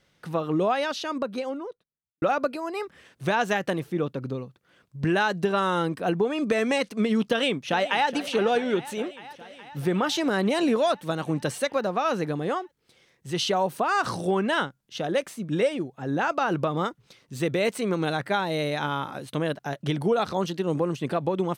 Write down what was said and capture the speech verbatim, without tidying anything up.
כבר לא היה שם בגאונות, לא היה בגאונים, ואז היה את הנפילות הגדולות. בלאד דרנק, אלבומים באמת מיותרים, שהיה עדיף שלא היו יוצאים, ומה שמעניין לראות, ואנחנו נתעסק בדבר הזה גם היום, זה שההופעה האחרונה שאלכסי בליו עלה באלבמה, זה בעצם עם המלהקה, זאת אומרת, הגלגול האחרון של טילון בונום, שנקרא בודום אף